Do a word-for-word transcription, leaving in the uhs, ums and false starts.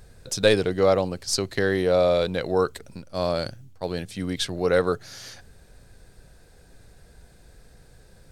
today that'll go out on the Conceal Carry uh, network uh, probably in a few weeks or whatever.